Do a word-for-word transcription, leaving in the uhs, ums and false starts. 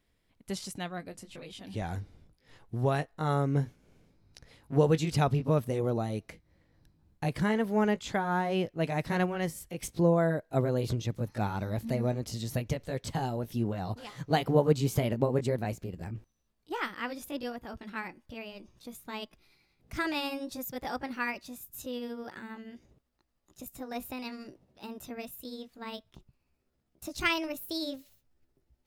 It's just never a good situation. Yeah. What um, what would you tell people if they were like, I kind of want to try, like, I kind of want to s- explore a relationship with God, or if mm-hmm. they wanted to just, like, dip their toe, if you will. Yeah. Like, what would you say to, what would your advice be to them? Yeah, I would just say do it with an open heart, period. Just, like, come in just with an open heart, just to, um, just to listen and, and to receive, like, to try and receive